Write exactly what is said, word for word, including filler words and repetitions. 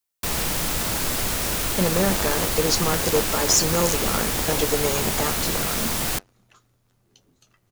In America, it is marketed by Sunovion under the name Aptiom.